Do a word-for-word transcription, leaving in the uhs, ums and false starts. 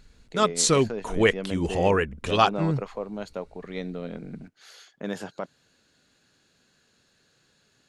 Not so quick, you horrid glutton. De alguna u otra forma está ocurriendo en, en esas partes.